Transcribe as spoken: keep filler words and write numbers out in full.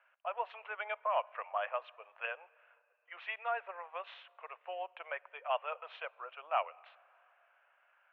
I wasn't living apart from my husband then. You see, neither of us could afford to make the other a separate allowance.